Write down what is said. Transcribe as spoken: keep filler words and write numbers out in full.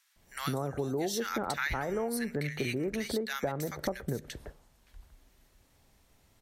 Neurologische Abteilungen sind gelegentlich damit verknüpft.